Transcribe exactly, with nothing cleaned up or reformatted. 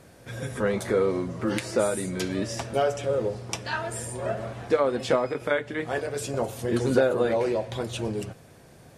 Franco Brusati movies. That was terrible. That was... Oh, The Chocolate Factory? I never seen no Franco Isn't that like... I'll punch you in the...